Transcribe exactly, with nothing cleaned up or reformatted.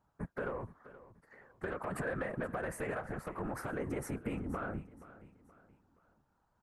Pero, pero, cónchale, me, me parece gracioso cómo sale Jesse Pinkman